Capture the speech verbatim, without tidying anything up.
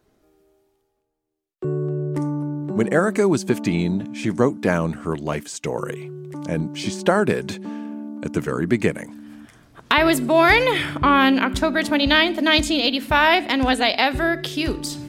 When Erica was fifteen, she wrote down her life story, and she started at the very beginning. I was born on October twenty-ninth, nineteen eighty-five, and was I ever cute?